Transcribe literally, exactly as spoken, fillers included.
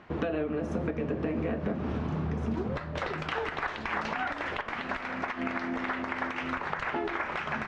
beleöm lesz a Fekete-tengerbe. Köszönöm.